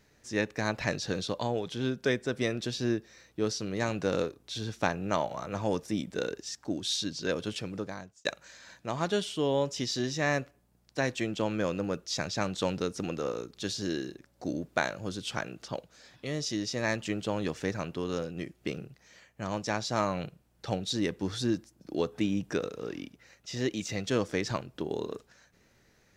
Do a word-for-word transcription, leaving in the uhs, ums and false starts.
直接跟他坦诚说，哦，我就是对这边就是有什么样的就是烦恼啊，然后我自己的故事之类，我就全部都跟他讲。然后他就说，其实现在在军中没有那么想象中的这么的，就是古板或是传统，因为其实现在军中有非常多的女兵，然后加上同志也不是我第一个而已，其实以前就有非常多了。